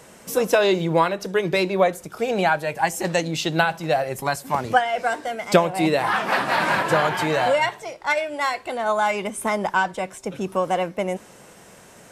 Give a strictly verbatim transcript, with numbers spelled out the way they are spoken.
I tell you, you wanted to bring baby wipes to clean the object. I said that you should not do that. It's less funny. But I brought them anyway. Don't do that. Don't do that. We have to, I am not going to allow you to send objects to people that have been in...